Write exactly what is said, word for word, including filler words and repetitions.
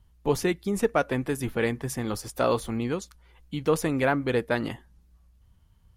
Posee quince patentes diferentes en los Estados Unidos y dos en Gran Bretaña.